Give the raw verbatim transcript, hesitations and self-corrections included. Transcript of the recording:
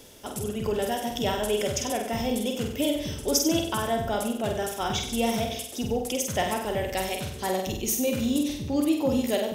अब उर्वी को लगा था कि आरव एक अच्छा लड़का है, लेकिन फिर उसने आरव का भी पर्दाफाश किया है कि वो किस तरह का लड़का है। हालांकि इसमें भी पूर्वी को ही गलत